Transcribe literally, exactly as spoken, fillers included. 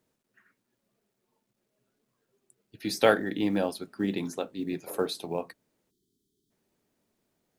If you start your emails with greetings, let me be the first to welcome.